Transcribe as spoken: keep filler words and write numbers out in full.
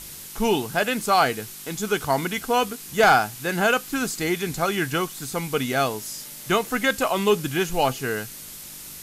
Cool, head inside. Into the comedy club? Yeah, then head up to the stage and tell your jokes to somebody else. Don't forget to unload the dishwasher.